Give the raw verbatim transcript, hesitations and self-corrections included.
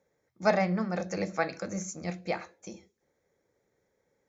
Vorrei il numero telefonico del signor Piatti.